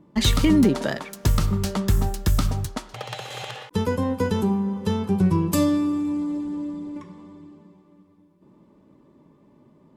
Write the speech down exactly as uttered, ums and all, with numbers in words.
हिंदी पर।